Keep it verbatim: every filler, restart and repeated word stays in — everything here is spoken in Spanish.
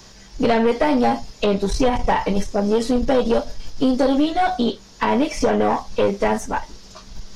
Gran Bretaña, entusiasta en expandir su imperio, intervino y anexionó el Transvaal.